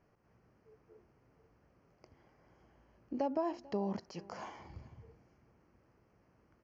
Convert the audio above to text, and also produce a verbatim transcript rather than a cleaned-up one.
добавь тортик